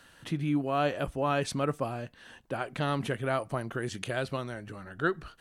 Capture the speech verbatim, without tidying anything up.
T T Y F Y Smuttify dot com. Check it out. Find Crazy Casbah on there and join our group.